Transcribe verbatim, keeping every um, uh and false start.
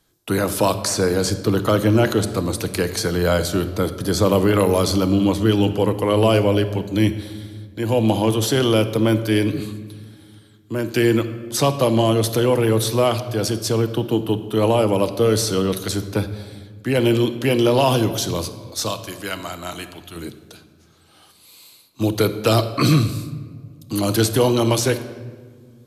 ja fakseja ja sitten oli kaiken näköistä tämmöistä kekseliäisyyttä. Piti saada virolaisille muun muassa Villunporukalle laivaliput, niin, niin homma hoitui silleen, että mentiin, mentiin satamaan, josta Jori Jots lähti ja sitten siellä oli tutututtuja laivalla töissä, jotka sitten pienillä, pienillä lahjuksilla saatiin viemään nämä liput ylitte. Mutta että on tietysti ongelma se,